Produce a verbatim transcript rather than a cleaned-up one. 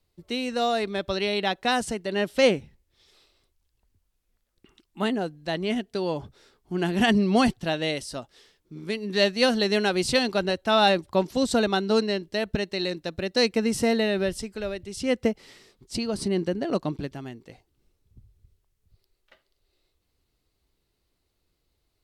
y me podría ir a casa y tener fe. Bueno, Daniel tuvo una gran muestra de eso. Dios le dio una visión y cuando estaba confuso le mandó un intérprete y le interpretó. ¿Y qué dice él en el versículo veintisiete? Sigo sin entenderlo completamente.